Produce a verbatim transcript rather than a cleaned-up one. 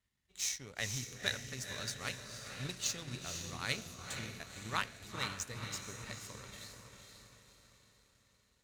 Sure, and he prepared a place for us, right? Make sure we arrive to the right place that he's prepared for us.